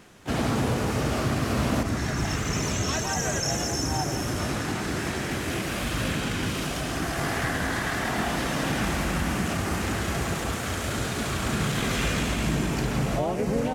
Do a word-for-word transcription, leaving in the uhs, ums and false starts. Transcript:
Abi bu ne?